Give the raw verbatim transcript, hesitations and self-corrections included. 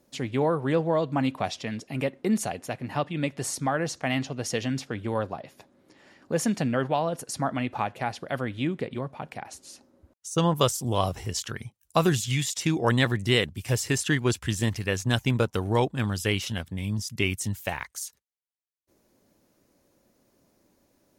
answer your real-world money questions and get insights that can help you make the smartest financial decisions for your life. Listen to NerdWallet's Smart Money Podcast wherever you get your podcasts. Some of us love history. Others used to or never did because history was presented as nothing but the rote memorization of names, dates, and facts.